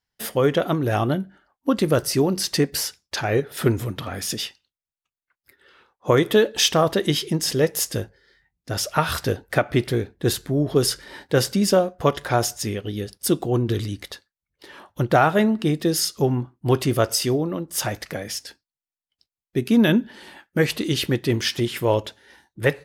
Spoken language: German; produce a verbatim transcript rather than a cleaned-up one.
Freude am Lernen, Motivationstipps Teil fünfunddreißig. Heute starte ich ins letzte, das achte Kapitel des Buches, das dieser Podcast-Serie zugrunde liegt. Und darin geht es um Motivation und Zeitgeist. Beginnen möchte ich mit dem Stichwort